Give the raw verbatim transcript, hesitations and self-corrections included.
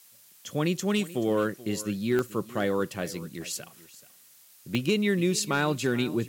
twenty twenty-four is the year for prioritizing yourself. Begin your new smile journey with